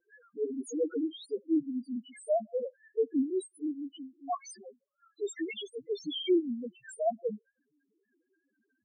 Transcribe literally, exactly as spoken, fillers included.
Лицевое количество пользователей Kickstarter – это и есть максимум. То есть количество посещений на Kickstarter